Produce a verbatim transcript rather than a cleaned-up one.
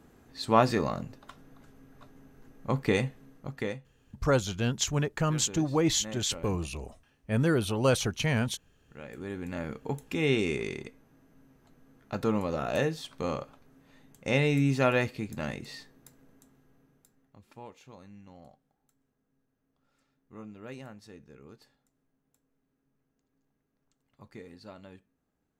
Swaziland. Okay, okay. Presidents when it comes to waste disposal, and there is a lesser chance. Right, where are we now? Okay. I don't know what that is, but any of these I recognise. Unfortunately not. We're on the right hand side of the road. Okay, is that now